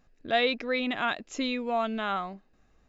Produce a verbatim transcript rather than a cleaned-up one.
Play green at T one now.